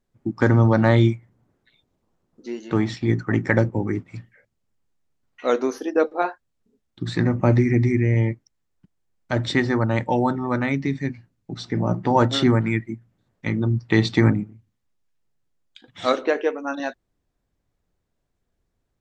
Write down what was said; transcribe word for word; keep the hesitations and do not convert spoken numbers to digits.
Cooker में बनाई जी जी। तो इसलिए थोड़ी कड़क हो गई थी। और दूसरी दफा? दूसरी दफा धीरे धीरे अच्छे से बनाई, ओवन में बनाई थी फिर, उसके बाद तो अच्छी हम्म। बनी थी, एकदम टेस्टी बनी थी। और क्या क्या बनाने आता?